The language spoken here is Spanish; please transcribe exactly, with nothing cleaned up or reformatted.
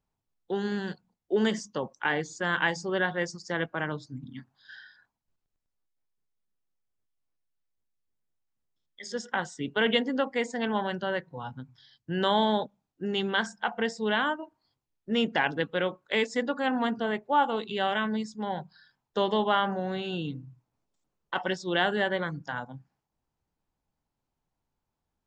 un, un stop a, esa, a eso de las redes sociales para los niños. Eso es así, pero yo entiendo que es en el momento adecuado, no ni más apresurado ni tarde, pero eh, siento que en el momento adecuado y ahora mismo todo va muy apresurado y adelantado.